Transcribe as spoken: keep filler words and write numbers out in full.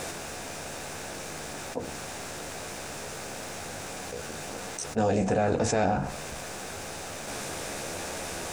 No, literal, o sea,